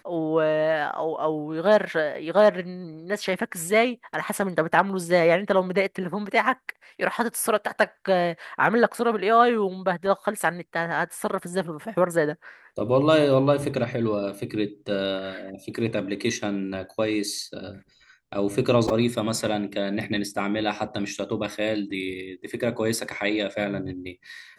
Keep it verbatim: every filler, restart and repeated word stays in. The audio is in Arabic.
و... او او يغير يغير الناس شايفاك ازاي على حسب انت بتعامله ازاي. يعني انت لو مضايق التليفون بتاعك يروح حاطط الصوره بتاعتك، آه، عامل لك صوره بالاي اي ومبهدلك خالص عن النت. هتتصرف ازاي في في حوار زي ده؟ طب والله والله فكرة حلوة، فكرة آه، فكرة ابلكيشن كويس، آه، او فكرة ظريفة مثلا كان احنا نستعملها، حتى مش هتبقى خيال. دي دي فكرة كويسة كحقيقة فعلا، ان